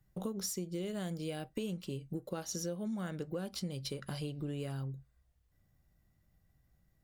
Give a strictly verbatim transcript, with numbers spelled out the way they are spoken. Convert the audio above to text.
ogu gusigire erangi ya pinki gukwasizeho omwambi gwa kinekye ahaiguru yagwo.